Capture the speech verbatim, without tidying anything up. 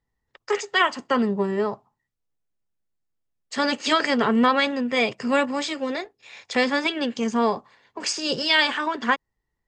똑같이 따라잡다는 거예요. 저는 기억에는 안 남아있는데, 그걸 보시고는 저희 선생님께서 혹시 이 아이 학원 다